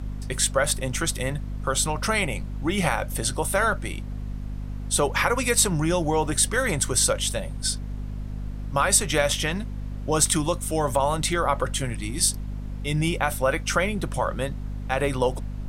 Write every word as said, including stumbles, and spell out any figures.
expressed interest in personal training, rehab, physical therapy. So how do we get some real-world experience with such things? My suggestion was to look for volunteer opportunities in the athletic training department at a local